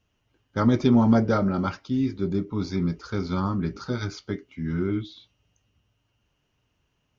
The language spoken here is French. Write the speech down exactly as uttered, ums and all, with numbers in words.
Permettez-moi, madame la marquise, de déposer mes très humbles et très respectueuses…